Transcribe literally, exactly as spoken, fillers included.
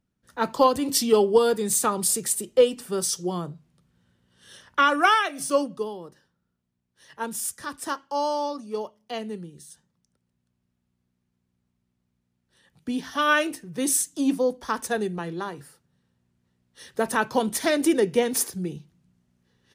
according to your word in Psalm sixty-eight, verse one. Arise, O God, and scatter all your enemies. Behind this evil pattern in my life that are contending against me,